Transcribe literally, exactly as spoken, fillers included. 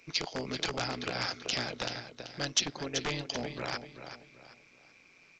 که قوم تو به هم رحم کردند، من چه کنه به این قوم رحم